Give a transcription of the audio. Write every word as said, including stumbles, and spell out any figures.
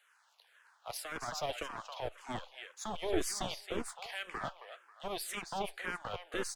a side-by-side shot on top here. So you will see both camera, you will see both camera, this